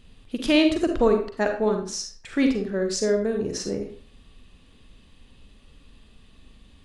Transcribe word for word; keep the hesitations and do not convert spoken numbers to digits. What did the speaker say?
He came to the point at once, treating her ceremoniously.